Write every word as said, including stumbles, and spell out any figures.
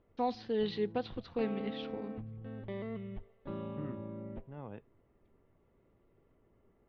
Je pense, euh, j'ai pas trop trop aimé, je trouve. Hmm. Ah ouais.